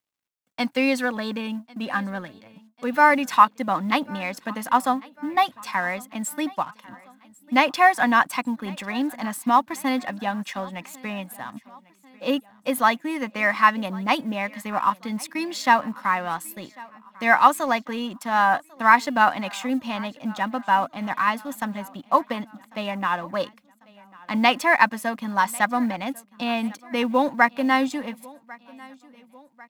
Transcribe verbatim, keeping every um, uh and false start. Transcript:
And three is relating the unrelated. We've already talked about nightmares, but there's also night terrors and sleepwalking. Night terrors are not technically dreams, and a small percentage of young children experience them. It is likely that they are having a nightmare because they will often scream, shout, and cry while asleep. They are also likely to thrash about in extreme panic and jump about, and their eyes will sometimes be open if they are not awake. A night terror episode can last several minutes, and they won't recognize you if